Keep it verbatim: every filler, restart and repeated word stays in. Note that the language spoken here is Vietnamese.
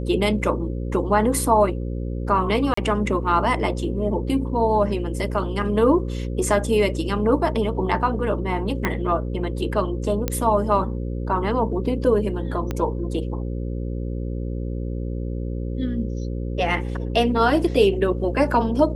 chị nên trụng trụng qua nước sôi. Còn nếu như mà trong trường hợp á, là chị mua hủ tiếu khô thì mình sẽ cần ngâm nước. Thì sau khi mà chị ngâm nước á, thì nó cũng đã có một cái độ mềm nhất định rồi, thì mình chỉ cần chan nước sôi thôi. Còn nếu mà hủ tiếu tươi thì mình cần trụng chị. Ừ. Dạ, em mới tìm được một cái công thức